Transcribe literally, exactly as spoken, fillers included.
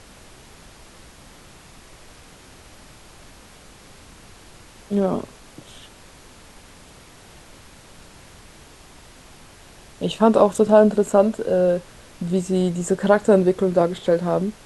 Ja. Ich fand auch total interessant, äh, wie sie diese Charakterentwicklung dargestellt haben.